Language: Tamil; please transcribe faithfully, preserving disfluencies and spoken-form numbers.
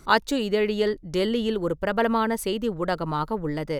அச்சு இதழியல் டெல்லியில் ஒரு பிரபலமான செய்தி ஊடகமாக உள்ளது.